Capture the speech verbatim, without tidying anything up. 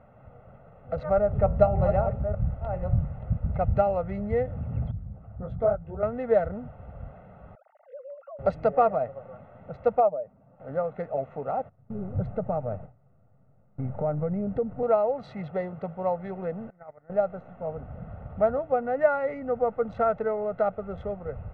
Es Maret Cabdal d'allà, Cabdal a Vinya, però esclar, durant l'hivern es tapava, es tapava, allò que el forat es tapava. I quan venia un temporal, si es veia un temporal violent, anaven allà, destapaven. Bueno, van allà i no va pensar a treure la tapa de sobre.